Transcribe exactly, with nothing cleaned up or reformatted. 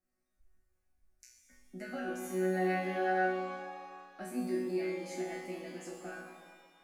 De valószínűleg az idő hiány is lehet tényleg az oka.